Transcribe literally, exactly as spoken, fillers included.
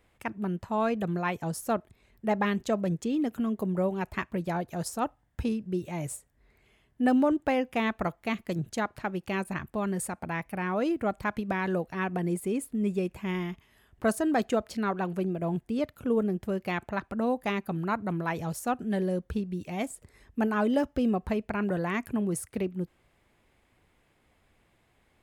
កាត់បន្ថយតម្លៃឱសថដែលបានចុះបញ្ជីនៅក្នុងគម្រោងអត្ថប្រយោជន៍ឱសថ P B S នៅមុនពេលការប្រកាសកញ្ចប់ថវិកាសហព័ន្ធនៅសប្តាហ៍ក្រោយរដ្ឋាភិបាលលោក Albanese និយាយថាប្រសិនបើជាប់ឆ្នោតឡើងវិញម្ដងទៀតខ្លួននឹងធ្វើការផ្លាស់ប្ដូរការកំណត់តម្លៃឱសថនៅលើ P B S មិនឲ្យលើសពីម្ភៃប្រាំដុល្លារក្នុងមួយស្គ្រីបនោះ